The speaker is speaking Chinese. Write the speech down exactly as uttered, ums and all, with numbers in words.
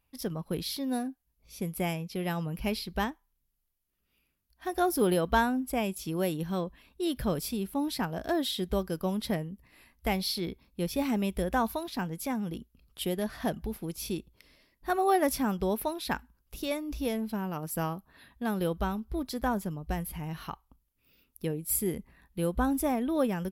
是怎么回事呢？现在就让我们开始吧。汉高祖刘邦在即位以后，一口气封赏了二十多个功臣，但是有些还没得到封赏的将领觉得很不服气，他们为了抢夺封赏，天天发牢骚，让刘邦不知道怎么办才好。有一次，刘邦在洛阳的